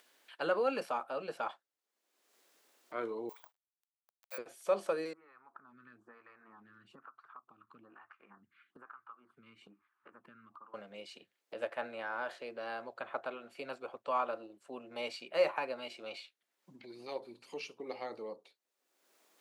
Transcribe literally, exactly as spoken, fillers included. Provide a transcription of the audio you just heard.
انا بقول لي صح، اقول لي صح. ايوه قول. الصلصه دي ممكن اعملها ازاي؟ لان يعني انا شايفها بتتحط على كل الاكل يعني. اذا كان طبيخ ماشي، اذا كان مكرونه ماشي، اذا كان يا اخي ده ممكن حتى في ناس بيحطوها على الفول ماشي، اي حاجه ماشي ماشي. بالظبط، بتخش كل حاجه دلوقتي.